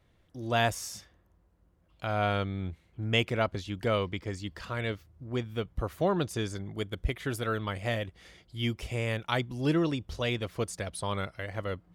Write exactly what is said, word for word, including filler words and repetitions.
less um, make it up as you go, because you kind of, with the performances and with the pictures that are in my head, you can, I literally play the footsteps on a, I have a